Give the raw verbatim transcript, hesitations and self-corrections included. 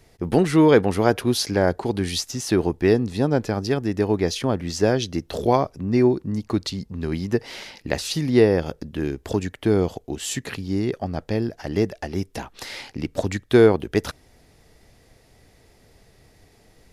Bonjour et bonjour à tous. La Cour de justice européenne vient d'interdire des dérogations à l'usage des trois néonicotinoïdes. La filière de producteurs aux sucriers en appelle à l'aide à l'État. Les producteurs de pétrole